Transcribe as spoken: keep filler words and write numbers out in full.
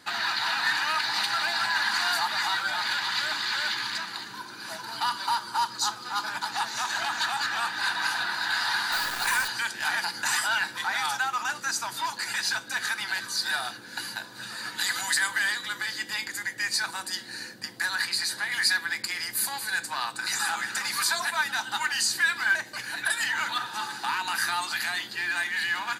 Hij heeft er nou nog heel tijd staan vlokken zo tegen die mensen, ja. Ik moest ook een heel klein beetje denken toen ik dit zag, dat die, die Belgische spelers hebben een keer die fof in het water gegooid. En die was zo bijna voor die zwemmen. En die ah, laat gaan als een geintje, zei ze, jongen.